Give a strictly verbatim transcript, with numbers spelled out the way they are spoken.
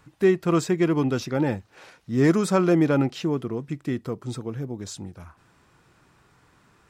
빅데이터로 세계를 본다 시간에 예루살렘이라는 키워드로 빅데이터 분석을 해보겠습니다.